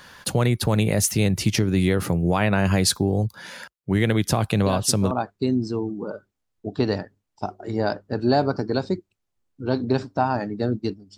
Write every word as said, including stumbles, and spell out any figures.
twenty twenty S T N Teacher of the Year from Waianae High School. We're going to be talking about some of على كنز و... وكده يعني. فهي اللعبه كجرافيك الجرافيك بتاعها يعني جامد جدا.